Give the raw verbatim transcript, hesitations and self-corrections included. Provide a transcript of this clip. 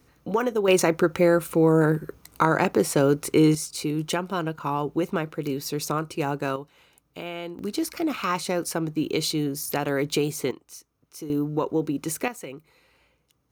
One of the ways I prepare for our episodes is to jump on a call with my producer, Santiago, and we just kind of hash out some of the issues that are adjacent to what we'll be discussing.